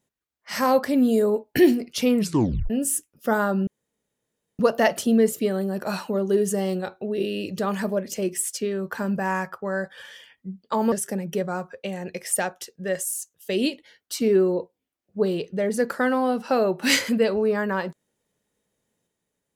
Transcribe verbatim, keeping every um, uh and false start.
how can you change the lens from what that team is feeling like, oh, we're losing, we don't have what it takes to come back, we're almost going to give up and accept this fate, to wait, there's a kernel of hope that we are not